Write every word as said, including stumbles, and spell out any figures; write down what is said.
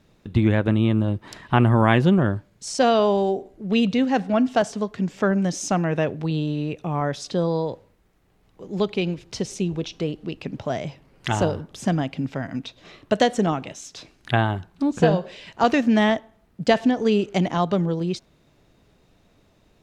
Do you have any in the on the horizon, or? So we do have one festival confirmed this summer that we are still looking to see which date we can play. Ah. So semi-confirmed, but that's in August. Ah, okay. So other than that, definitely an album release.